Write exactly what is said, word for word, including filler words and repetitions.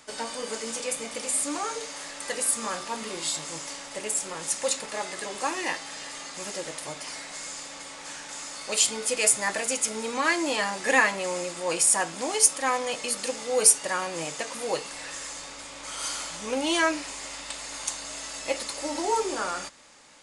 Вот такой вот интересный талисман. Талисман поближе. Вот талисман. Цепочка, правда, другая. Вот этот вот. Очень интересно. Обратите внимание, грани у него и с одной стороны, и с другой стороны. Так вот, мне этот кулон